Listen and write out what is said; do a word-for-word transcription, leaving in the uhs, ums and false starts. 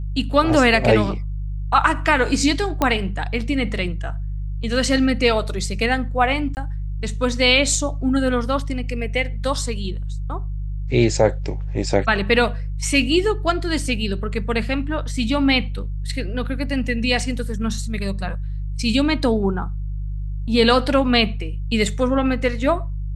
¿Y cuándo Hasta era que ahí. no? Ah, ah, claro, y si yo tengo cuarenta, él tiene treinta, entonces él mete otro y se quedan cuarenta, después de eso, uno de los dos tiene que meter dos seguidas, ¿no? Exacto, exacto. Vale, pero seguido, ¿cuánto de seguido? Porque, por ejemplo, si yo meto, es que no creo que te entendí así, entonces no sé si me quedó claro. Si yo meto una y el otro mete y después vuelvo a meter yo,